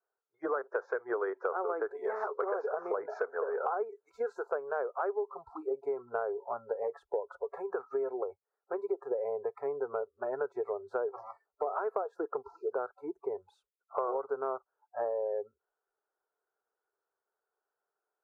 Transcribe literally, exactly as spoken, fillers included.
You like the simulator, I though, like, didn't you? Yeah, like God, a I flight mean, simulator. I, here's the thing now. I will complete a game now on the Xbox, but kind of rarely. When you get to the end, I kind of, my, my energy runs out. Uh-huh. But I've actually completed arcade games. Uh-huh. Ordiner, um...